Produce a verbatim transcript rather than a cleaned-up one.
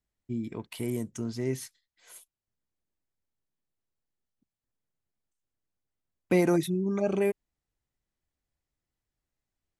Y ok, entonces, pero eso es una re...